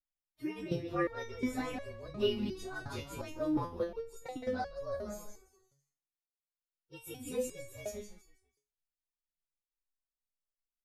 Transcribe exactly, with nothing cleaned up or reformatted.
driven in part by the desire to one day reach objects like robot would study them up close. Its existence has